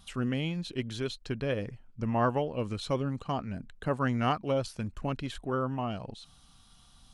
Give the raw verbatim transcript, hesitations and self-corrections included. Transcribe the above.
Its remains exist today, the marvel of the southern continent, covering not less than twenty square miles.